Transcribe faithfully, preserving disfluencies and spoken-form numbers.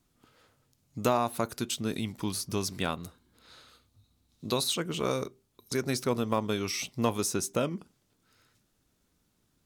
da faktyczny impuls do zmian. Dostrzegł, że z jednej strony mamy już nowy system,